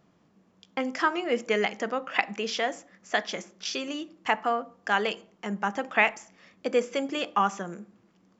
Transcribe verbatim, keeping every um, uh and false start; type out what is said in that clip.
and coming with delectable crab dishes such as chilli pepper garlic and butter crabs it is simply awesome